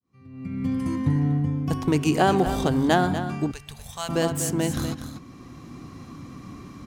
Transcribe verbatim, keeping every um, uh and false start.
את מגיעה מוכנה ובטוחה בעצמך.